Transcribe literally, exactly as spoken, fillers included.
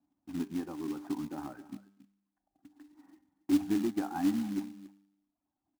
sich mit mir darüber zu unterhalten. Ich willige ein,